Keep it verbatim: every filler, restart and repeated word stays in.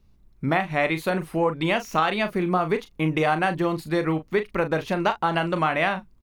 ਮੈਂ Harrison Ford ਦੀਆਂ ਸਾਰੀਆਂ ਫ਼ਿਲਮਾਂ ਵਿੱਚ ਇੰਡੀਆਨਾ ਜੋਨਸ ਦੇ ਰੂਪ ਵਿੱਚ ਪ੍ਰਦਰਸ਼ਨ ਦਾ ਆਨੰਦ ਮਾਣਿਆ।